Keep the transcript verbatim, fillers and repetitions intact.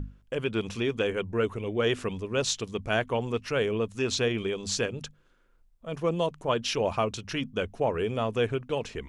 Evidently they had broken away from the rest of the pack on the trail of this alien scent, and were not quite sure how to treat their quarry now they had got him.